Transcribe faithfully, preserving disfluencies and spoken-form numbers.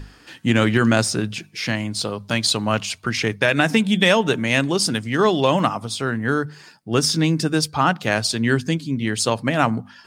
you know, your message, Shane. So thanks so much. Appreciate that. And I think you nailed it, man. Listen, if you're a loan officer and you're listening to this podcast and you're thinking to yourself, man, I'm,